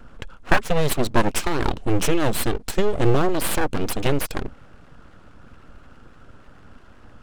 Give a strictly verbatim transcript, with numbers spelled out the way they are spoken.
Hercules was but a child when Juno sent two enormous serpents against him.